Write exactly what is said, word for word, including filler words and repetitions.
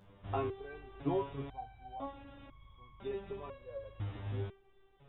entraîne d'autres emplois sont directement liés à l'activité